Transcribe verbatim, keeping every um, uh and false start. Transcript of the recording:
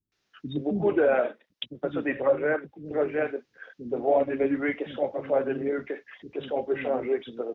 beaucoup de, ça, des projets, beaucoup de projets de, de voir, d'évaluer qu'est-ce qu'on peut faire de mieux, qu'est-ce qu'on peut changer, et cetera.